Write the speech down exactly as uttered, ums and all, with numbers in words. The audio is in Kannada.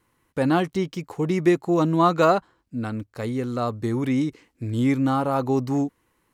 ಪೆನಾಲ್ಟಿ ಕಿಕ್ ಹೊಡಿಬೇಕು ಅನ್ವಾಗ ನನ್ ಕೈಯೆಲ್ಲ ಬೆವ್ರಿ ನೀರ್ನಾರಾಗೋದ್ವು.